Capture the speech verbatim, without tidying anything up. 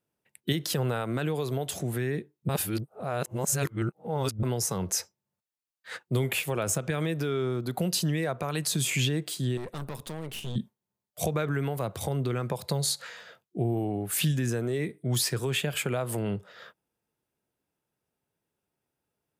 et qui en a malheureusement trouvé ma femme enceinte. Donc voilà, ça permet de, de continuer à parler de ce sujet qui est important et qui probablement va prendre de l'importance au fil des années où ces recherches-là vont